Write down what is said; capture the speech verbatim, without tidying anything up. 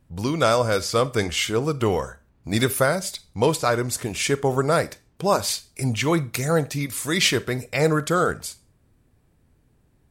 Blue Nile has something she'll adore. Need it fast? Most items can ship overnight. Plus, enjoy guaranteed free shipping and returns.